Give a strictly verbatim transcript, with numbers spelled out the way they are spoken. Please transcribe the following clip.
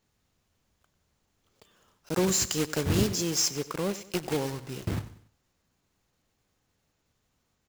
русские комедии свекровь и голуби